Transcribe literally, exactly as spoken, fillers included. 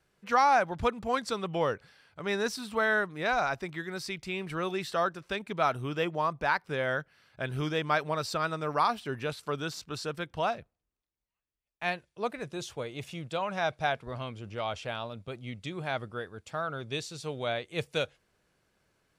drive. We're putting points on the board. I mean, this is where, yeah, I think you're going to see teams really start to think about who they want back there and who they might want to sign on their roster just for this specific play. And look at it this way. If you don't have Patrick Mahomes or Josh Allen, but you do have a great returner, this is a way, if the